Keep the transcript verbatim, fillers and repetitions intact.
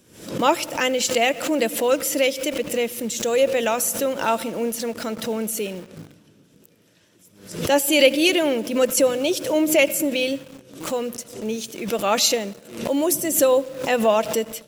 Macht eine Stärkung der Volksrechte betreffend Steuerbelastung auch in unserem Kanton Sinn? Dass die Regierung die Motion nicht umsetzen will, kommt nicht überraschend und musste so erwartet